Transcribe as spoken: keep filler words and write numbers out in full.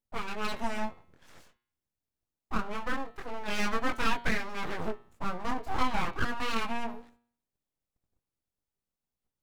แต่ยังไงคือฝันยังต้องทำงานแล้วก็ใช้ตังค์นะคะฝันต้องช่วยเหลือพ่อแม่ด้วย